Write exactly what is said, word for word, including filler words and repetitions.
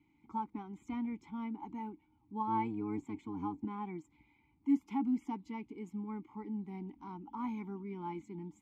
Clock Mountain Standard Time about why your sexual health matters. This taboo subject is more important than um, I ever realized, and I'm